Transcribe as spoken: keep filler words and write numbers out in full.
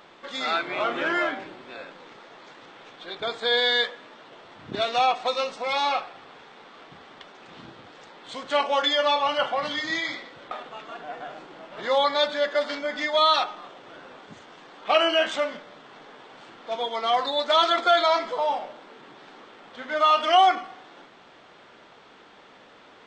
آمین چې داسې د الله فضل سره سوچا غوړي را باندې خوړلې دي یو نه چې که زندګي وه هر الیکشن ته به ولاړو دا درته اعلان کوم چې برادران